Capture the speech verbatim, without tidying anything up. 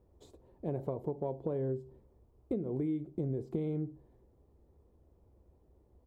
N F L football players in the league in this game.